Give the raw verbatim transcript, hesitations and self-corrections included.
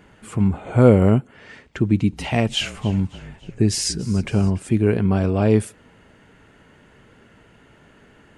from her, to be detached from this maternal figure in my life.